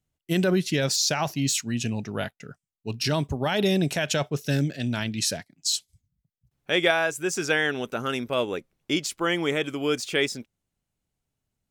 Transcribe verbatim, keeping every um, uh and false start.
N W T F's Southeast Regional Director. We'll jump right in and catch up with them in ninety seconds. Hey guys, this is Aaron with the Hunting Public. Each spring we head to the woods chasing